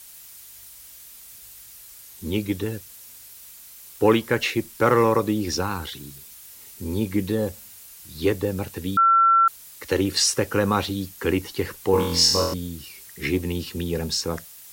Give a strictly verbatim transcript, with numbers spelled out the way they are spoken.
Nikde polikači perlorodých září, nikde jede mrtvý, který vztekle maří klid těch polí svatých, živných mírem svat.